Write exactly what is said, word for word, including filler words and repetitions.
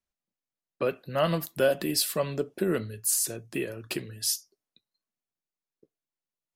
"But none of that is from the pyramids," said the alchemist.